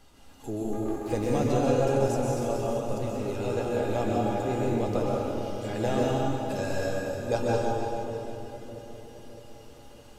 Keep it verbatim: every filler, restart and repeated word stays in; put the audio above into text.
وكلمات جلالة أسمتها طريقي هذا الإعلام العربي الوطني، إعلام له